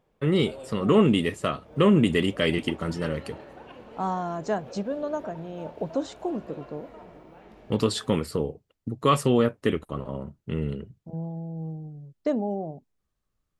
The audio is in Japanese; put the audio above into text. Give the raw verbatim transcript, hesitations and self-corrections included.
に、その論理でさ、論理で理解できる感じになるわけよ。ああ、じゃあ自分の中に落とし込むってこと？落とし込む、そう。僕はそうやってるかな。うん。うーん。でも、